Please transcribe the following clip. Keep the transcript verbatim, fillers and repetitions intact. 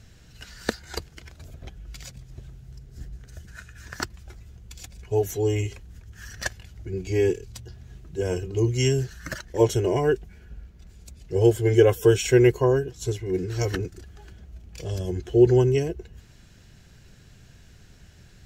Hopefully we can get the Lugia alternate art. Or hopefully we can get our first trainer card since we haven't um, pulled one yet.